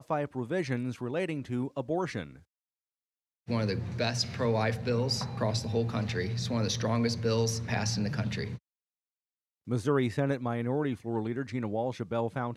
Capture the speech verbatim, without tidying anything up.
provisions relating to abortion. One of the best pro-life bills across the whole country. It's one of the strongest bills passed in the country. Missouri Senate Minority Floor Leader Gina Walsh of Bellefontaine